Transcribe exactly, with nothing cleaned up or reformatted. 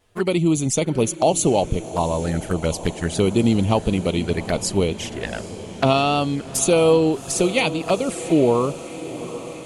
Everybody who was in second place also all picked La La Land for Best Picture, so it didn't even help anybody that it got switched. Yeah. Um, so, so yeah, the other four